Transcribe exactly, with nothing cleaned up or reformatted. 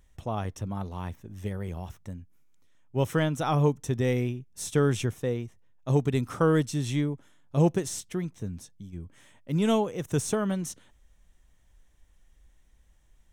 apply to my life very often. Well, friends, I hope today stirs your faith. I hope it encourages you. I hope it strengthens you. And you know, if the sermons